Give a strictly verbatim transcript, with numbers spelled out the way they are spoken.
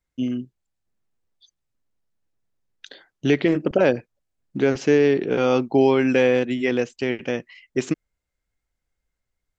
हम्म। लेकिन पता है, जैसे गोल्ड है, रियल एस्टेट है, इसमें